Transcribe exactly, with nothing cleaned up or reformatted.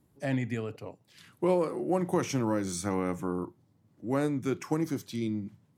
any deal at all. Well, one question arises, however. When the twenty fifteen